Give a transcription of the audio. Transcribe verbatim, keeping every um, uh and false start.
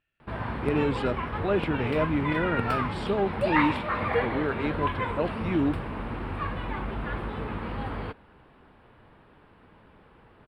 It is a pleasure to have you here, and I'm so pleased that we're able to help you